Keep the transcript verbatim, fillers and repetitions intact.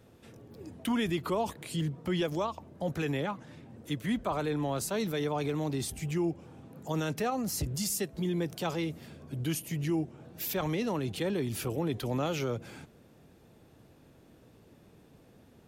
tous les décors qu'il peut y avoir en plein air. Et puis, parallèlement à ça, il va y avoir également des studios en interne. C'est dix-sept mille mètres carrés de studios fermés dans lesquels ils feront les tournages